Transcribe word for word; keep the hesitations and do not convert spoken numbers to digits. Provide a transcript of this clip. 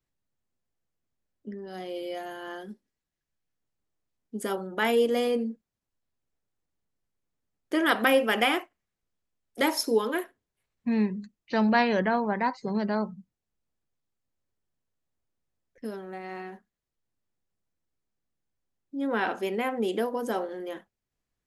Người à, rồng bay lên, tức là bay và đáp, đáp xuống á. Ừ. Rồng bay ở đâu và đáp xuống ở đâu? Thường là, nhưng mà ở Việt Nam thì đâu có rồng nhỉ?